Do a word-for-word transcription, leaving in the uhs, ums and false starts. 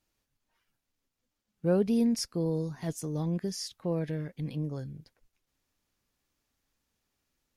Rodian School has the longest corridor in England.